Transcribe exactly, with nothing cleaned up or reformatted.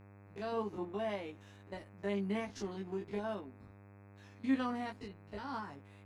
go the way that they naturally would go. You don't have to die